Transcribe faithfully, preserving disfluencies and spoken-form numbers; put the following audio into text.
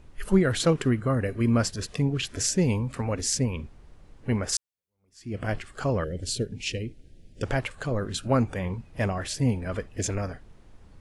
If we are so to regard it, we must distinguish the seeing from what is seen. We must see a patch of color of a certain shape. The patch of color is one thing, and our seeing of it is another.